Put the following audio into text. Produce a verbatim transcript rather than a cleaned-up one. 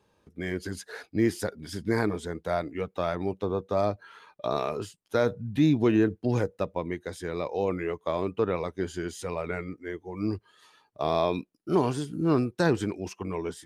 Niin siis niissä, siis nehän on sentään jotain, mutta tota, äh, tämä diivojen puhetapa, mikä siellä on, joka on todellakin siis sellainen niin kuin, äh, no siis ne on täysin uskonnollisia.